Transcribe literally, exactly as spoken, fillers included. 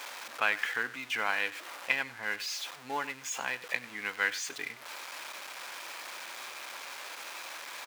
by Kirby Drive, Amherst, Morningside, and University.